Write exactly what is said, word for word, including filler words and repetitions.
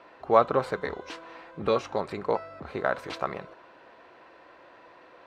cuatro C P Us, dos coma cinco gigahercios también.